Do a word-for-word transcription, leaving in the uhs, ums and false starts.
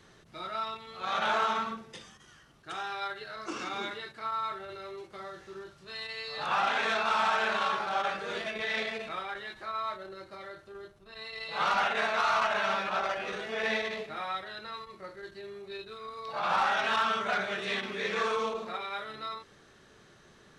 Param Param Karya Karya Karanam Kartrutve Karya Karanam Kartrutve Karya Karana Kartrutve Karya Karana Kartrutve Karanam Prakritim Vidu Karanam Prakritim Vidu